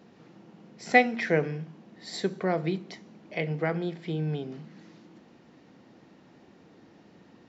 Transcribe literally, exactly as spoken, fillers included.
Centrum Supravit and Remifemin